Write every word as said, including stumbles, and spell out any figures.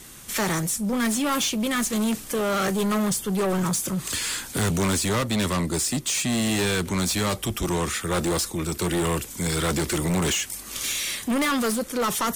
Ferenc. Bună ziua și bine ați venit din nou în studioul nostru. Bună ziua, bine v-am găsit și bună ziua tuturor radioascultătorilor Radio Târgu Mureș. Nu ne-am văzut la față